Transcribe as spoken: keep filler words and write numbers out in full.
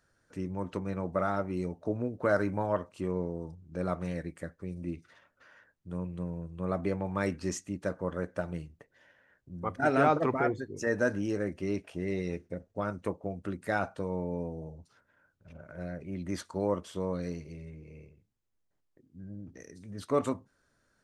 molto meno bravi o comunque a rimorchio dell'America, quindi non, non- non l'abbiamo mai gestita correttamente. Ma più che Dall'altra altro parte penso, c'è da dire che, che per quanto complicato eh, il discorso e, e- il discorso